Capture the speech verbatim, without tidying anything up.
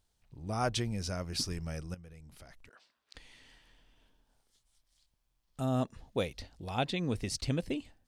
Lodging is obviously my limiting factor. Um, wait, lodging with his Timothy?